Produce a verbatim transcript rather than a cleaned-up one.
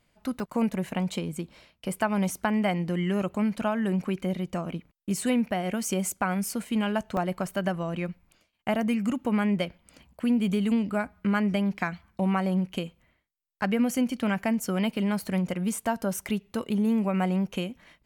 tutto contro i francesi, che stavano espandendo il loro controllo in quei territori. Il suo impero si è espanso fino all'attuale Costa d'Avorio. Era del gruppo Mandé, quindi di lingua mandenka o malinché. Abbiamo sentito una canzone che il nostro intervistato ha scritto in lingua malinché